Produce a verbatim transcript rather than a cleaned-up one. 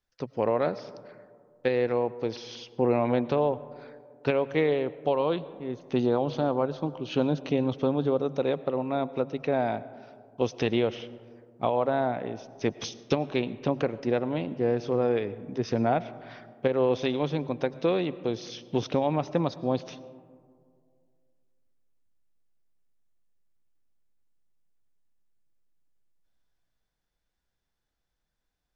esto por horas, pero pues por el momento creo que por hoy este, llegamos a varias conclusiones que nos podemos llevar de tarea para una plática posterior. Ahora este, pues, tengo que, tengo que retirarme, ya es hora de, de cenar, pero seguimos en contacto y pues busquemos más temas como este.